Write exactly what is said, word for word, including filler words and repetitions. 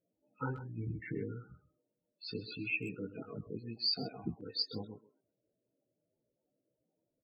unusual sensation on the opposite side of my stomach.